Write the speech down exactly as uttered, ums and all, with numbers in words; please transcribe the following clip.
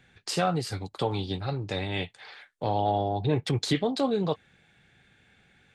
치안이 제일 걱정이긴 한데 어 그냥 좀 기본적인 것